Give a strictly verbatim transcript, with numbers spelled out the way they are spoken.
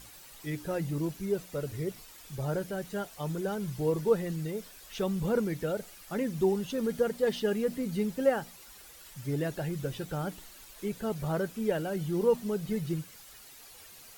एका युरोपीय स्पर्धेत भारताच्या अमलान बोर्गोहेनने शंभर मीटर आणि दोनशे मीटरच्या शर्यती जिंकल्या. गेल्या काही दशकात एका भारतीयाला युरोपमध्ये जिंक